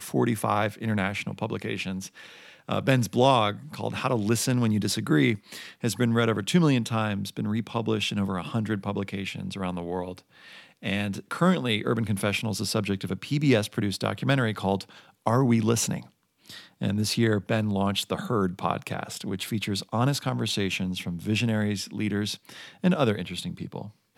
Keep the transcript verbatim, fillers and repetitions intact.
forty-five international publications. Uh, Ben's blog, called How to Listen When You Disagree, has been read over two million times, been republished in over one hundred publications around the world. And currently, Urban Confessional is the subject of a P B S-produced documentary called Are We Listening? And this year, Ben launched the Heard podcast, which features honest conversations from visionaries, leaders, and other interesting people.